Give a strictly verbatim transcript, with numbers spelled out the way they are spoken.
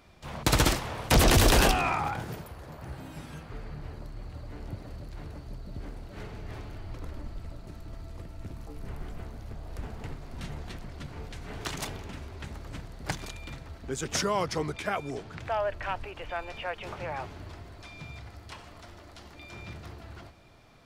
There's a charge on the catwalk. Solid copy. Disarm the charge and clear out.